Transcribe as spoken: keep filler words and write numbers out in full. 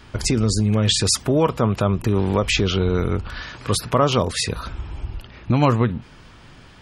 Активно занимаешься спортом, там ты вообще же просто поражал всех. Ну, может быть,